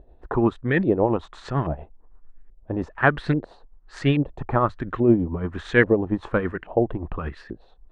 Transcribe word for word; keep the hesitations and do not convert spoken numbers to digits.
caused many an honest sigh, and his absence seemed to cast a gloom over several of his favourite halting places.